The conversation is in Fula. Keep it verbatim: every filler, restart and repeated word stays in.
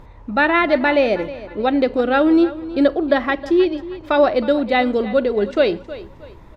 barade balere wonde ko rawni ina udda ha tiiɗi fawa e dow jaygol boɗewol coyi